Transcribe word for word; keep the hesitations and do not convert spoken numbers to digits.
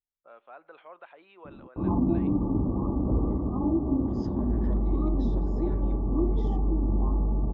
فهل ده الحوار ده حقيقي ولا ولا ولا ايه؟ بص هو من رأيي الشخصي يعني هو مش